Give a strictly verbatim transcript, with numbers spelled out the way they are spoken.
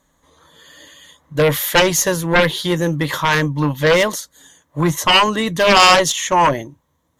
Their faces were hidden behind blue veils, with only their eyes showing.